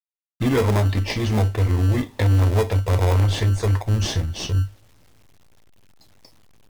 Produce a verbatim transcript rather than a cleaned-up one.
Il romanticismo per lui è una vuota parola senza alcun senso.